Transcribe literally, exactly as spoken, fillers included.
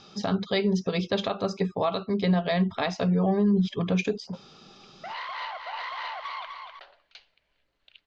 Änderungsanträgen des Berichterstatters geforderten generellen Preiserhöhungen nicht unterstützen.